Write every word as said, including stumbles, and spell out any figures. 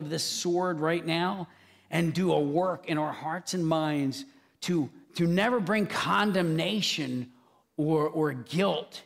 this sword right now and do a work in our hearts and minds to, to never bring condemnation or, or guilt